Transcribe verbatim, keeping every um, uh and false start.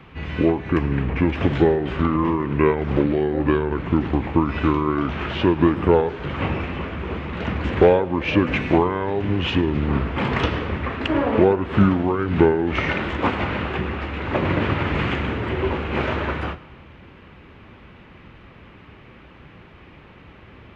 working just above here and down below down at Cooper Creek area. Said they caught five or six browns and quite a few rainbows.